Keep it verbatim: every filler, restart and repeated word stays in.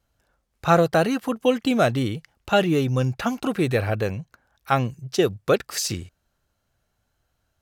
भारतारि फुटबल टीमादि फारियै मोनथाम ट्रफी देरहादों, आं जोबोद खुसि।